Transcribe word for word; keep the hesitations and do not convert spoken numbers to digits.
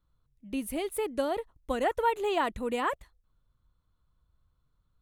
डिझेलचे दर परत वाढले या आठवड्यात?